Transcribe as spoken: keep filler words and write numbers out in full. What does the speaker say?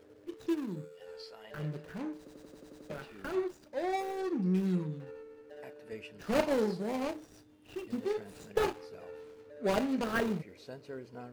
Two. And the coast, the house all new. Activation. Trouble was, she didn't stop. One by your sensor is not